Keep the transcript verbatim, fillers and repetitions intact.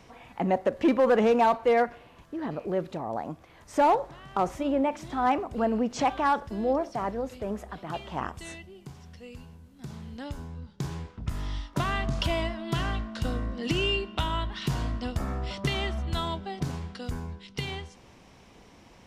and met the people that hang out there. You haven't lived, darling. So I'll see you next time when we check out more fabulous things about cats.